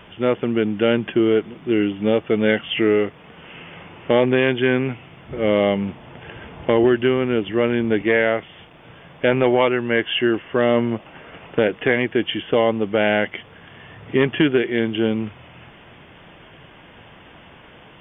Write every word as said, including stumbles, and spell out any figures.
There's nothing been done to it. There's nothing extra on the engine. Um, all we're doing is running the gas and the water mixture from that tank that you saw in the back into the engine.